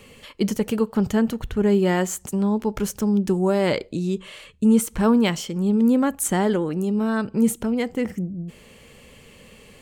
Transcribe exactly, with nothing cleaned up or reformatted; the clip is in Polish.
i do takiego kontentu, który jest no po prostu mdły i, i nie spełnia się, nie, nie ma celu, nie ma, nie spełnia tych